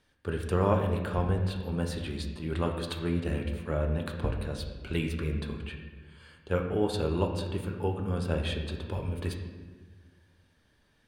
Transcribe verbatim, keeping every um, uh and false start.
But if there are any comments or messages that you would like us to read out for our next podcast, please be in touch. There are also lots of different organisations at the bottom of this